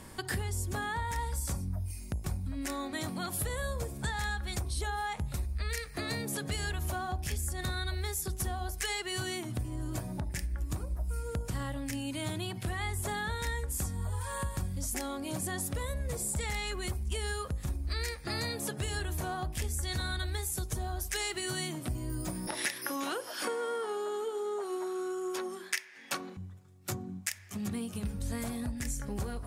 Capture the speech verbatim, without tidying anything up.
A Christmas, a moment we'll fill with love and joy. Mm-mm, so beautiful, kissing on a mistletoe, baby, with you. I don't need any presents, as long as I spend this day with you. Mm-mm, so beautiful, kissing on a mistletoe, baby, with you. Ooh, I'm making plans for what